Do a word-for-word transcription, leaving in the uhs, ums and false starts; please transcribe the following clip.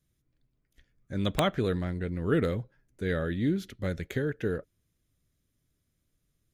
In the popular manga Naruto, they are used by the character